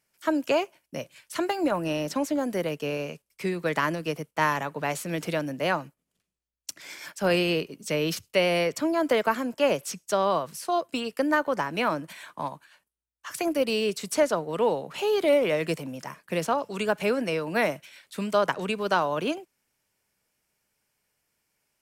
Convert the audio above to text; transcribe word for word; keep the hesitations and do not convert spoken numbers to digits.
함께 네, 삼백 명의 청소년들에게 교육을 나누게 됐다라고 말씀을 드렸는데요. 저희 이제 이십 대 청년들과 함께 직접 수업이 끝나고 나면 어, 학생들이 주체적으로 회의를 열게 됩니다. 그래서 우리가 배운 내용을 좀 더 우리보다 어린